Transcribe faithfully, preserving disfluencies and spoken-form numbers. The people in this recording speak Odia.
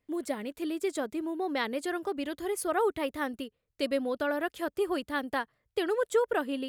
ମୁଁ ଜାଣିଥିଲି ଯେ ଯଦି ମୁଁ ମୋ ମ୍ୟାନେଜରଙ୍କ ବିରୁଦ୍ଧରେ ସ୍ୱର ଉଠାଇଥାନ୍ତି, ତେବେ ମୋ ଦଳର କ୍ଷତି ହୋଇଥାନ୍ତା, ତେଣୁ ମୁଁ ଚୁପ୍ ରହିଲି।